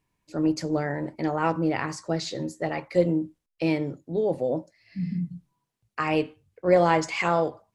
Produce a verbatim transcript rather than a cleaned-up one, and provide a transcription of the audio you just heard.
for me to learn and allowed me to ask questions that I couldn't in Louisville. Mm-hmm. I realized how